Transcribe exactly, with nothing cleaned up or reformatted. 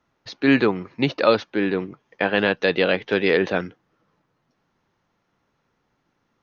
Es ist Bildung, nicht Ausbildung, erinnert der Direktor die Eltern.